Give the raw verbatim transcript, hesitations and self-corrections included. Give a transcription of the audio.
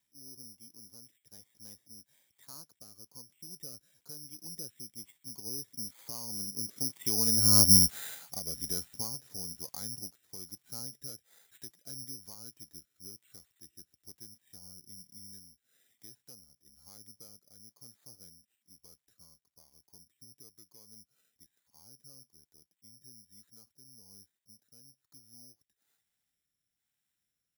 Uhren, die unseren Stress messen. Tragbare Computer können die unterschiedlichsten Größen, Formen und Funktionen haben. Aber wie das Smartphone so eindrucksvoll gezeigt hat, steckt ein gewaltiges wirtschaftliches Potenzial in ihnen. Gestern hat in Heidelberg eine Konferenz über tragbare Computer begonnen. Bis Freitag wird dort intensiv nach den neuesten Trends gesucht.